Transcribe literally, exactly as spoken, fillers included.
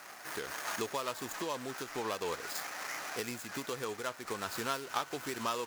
lo cual asustó a muchos pobladores. El Instituto Geográfico Nacional ha confirmado